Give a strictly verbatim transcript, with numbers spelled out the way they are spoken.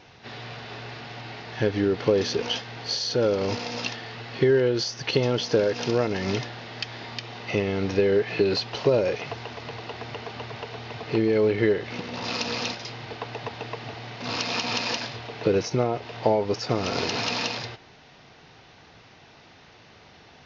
have you replace it. So here is the cam stack running, and there is play. You'll be able to hear it, but it's not all the time.